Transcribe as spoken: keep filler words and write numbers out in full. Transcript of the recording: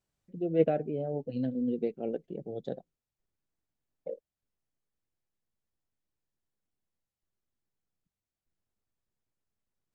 जो बेकार की है वो कहीं ना कहीं मुझे बेकार लगती है बहुत ज्यादा।